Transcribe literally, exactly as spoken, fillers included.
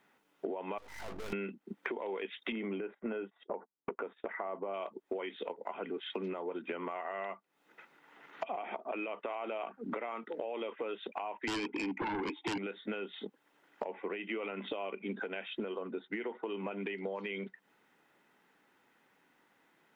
Wa marhaban to our esteemed listeners of Fiqh Sahaba, Voice of Ahlus Sunnah wal Jama'ah. Uh, Allah Ta'ala grant all of us afiyat into esteemed listeners of Radio Al-Ansar International on this beautiful Monday morning.